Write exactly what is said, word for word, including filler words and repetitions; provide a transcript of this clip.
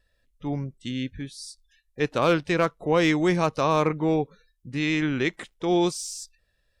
tumtipus, et altera quae vehat argo, delectos